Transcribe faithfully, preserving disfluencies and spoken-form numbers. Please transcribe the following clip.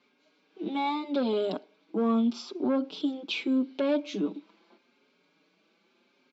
Mendel wants walk-in two bedroom.